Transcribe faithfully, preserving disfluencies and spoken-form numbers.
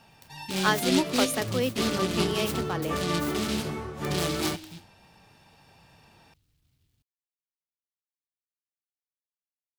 আজি মোক সঁচাকৈয়ে দীঘল ঠেঙীয়াইহে পালে।